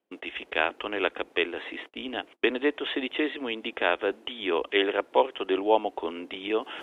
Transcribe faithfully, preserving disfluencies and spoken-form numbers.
pontificato nella Cappella Sistina, Benedetto sedicesimo indicava Dio e il rapporto dell'uomo con Dio